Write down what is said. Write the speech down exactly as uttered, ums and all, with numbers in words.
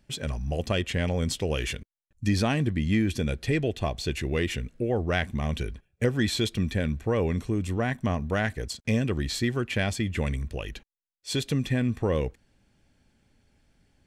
and a multi-channel installation. Designed to be used in a tabletop situation or rack-mounted, every System ten Pro includes rack mount brackets and a receiver chassis joining plate. System ten Pro